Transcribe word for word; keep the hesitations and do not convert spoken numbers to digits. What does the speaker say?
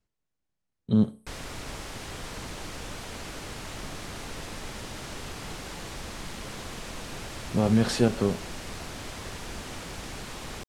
Mm. Bah, merci à toi.